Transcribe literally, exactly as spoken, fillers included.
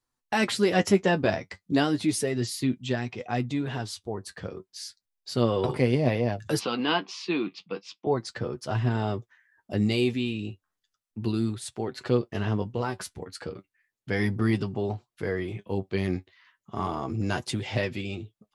Actually, I take that back. Now that you say the suit jacket, I do have sports coats. So Okay, yeah, yeah. so not suits, but sports coats. I have a navy blue sports coat and I have a black sports coat. Very breathable, very open, um, not too heavy.